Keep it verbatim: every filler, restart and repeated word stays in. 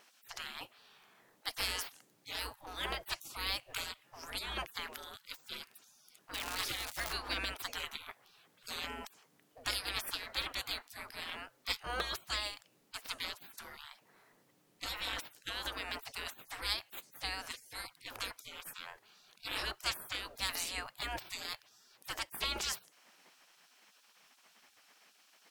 today, because I wanted to create that roundtable effect when we have a group of women together, and they're going to see a bit about their program, but mostly it's about the story. I've asked all the women to go straight to the heart of their person, and I hope this show gives you insight so that same just